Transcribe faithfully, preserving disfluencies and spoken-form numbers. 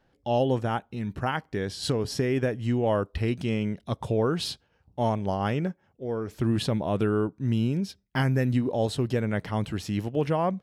all of that in practice. So say that you are taking a course online or through some other means, and then you also get an accounts receivable job.